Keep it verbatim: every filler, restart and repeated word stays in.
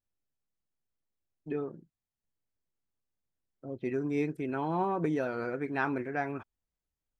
Được. Ờ, thì đương nhiên thì nó bây giờ ở Việt Nam mình nó đang